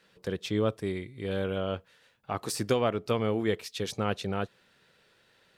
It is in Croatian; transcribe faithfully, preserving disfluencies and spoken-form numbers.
trećivati, jer ako si dobar u tome uvijek ćeš naći način.